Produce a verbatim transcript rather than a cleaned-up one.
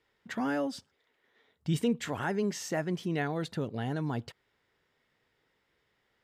trials? Do you think driving seventeen hours to Atlanta might